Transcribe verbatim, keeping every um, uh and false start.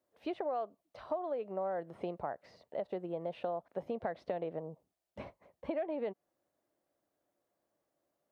Future World totally ignored the theme parks after the initial, the theme parks don't even, they don't even